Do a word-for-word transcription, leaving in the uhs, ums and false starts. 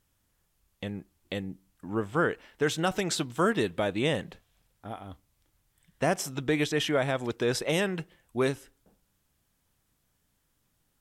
and and revert. There's nothing subverted by the end. Uh-uh. That's the biggest issue I have with this, and with